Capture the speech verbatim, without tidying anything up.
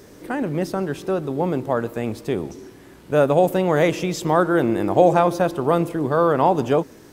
kind of misunderstood the woman part of things too. The, the whole thing where, hey, she's smarter and, and the whole house has to run through her and all the jokes.